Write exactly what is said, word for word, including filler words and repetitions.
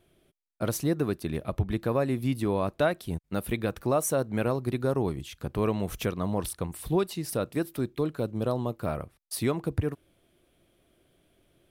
Расследователи опубликовали видео атаки на фрегат класса «Адмирал Григорович», которому в Черноморском флоте соответствует только адмирал Макаров. Съемка прервалась.